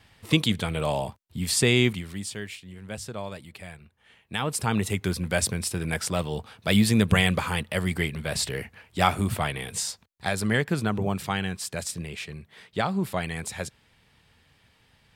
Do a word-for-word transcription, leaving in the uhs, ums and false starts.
think you've done it all. You've saved, you've researched, and you've invested all that you can. Now it's time to take those investments to the next level by using the brand behind every great investor, Yahoo Finance. As America's number one finance destination, Yahoo Finance has